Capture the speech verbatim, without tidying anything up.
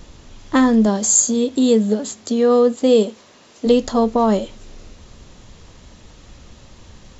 And she is still the little boy.